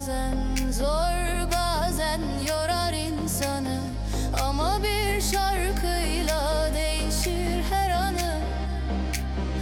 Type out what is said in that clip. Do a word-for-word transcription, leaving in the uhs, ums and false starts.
Bazen zor, bazen yorar insanı, ama bir şarkıyla değişir her anı.